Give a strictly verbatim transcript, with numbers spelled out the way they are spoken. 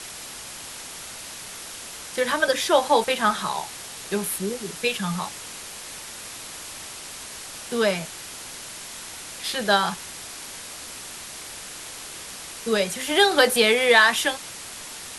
就是他们的售后非常好，就是服务非常好。对，是的，对，就是任何节日啊，生